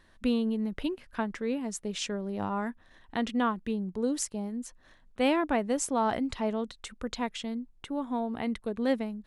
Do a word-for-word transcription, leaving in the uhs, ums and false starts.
Being in the pink country, as they surely are, and not being blueskins, they are by this law entitled to protection, to a home and good living.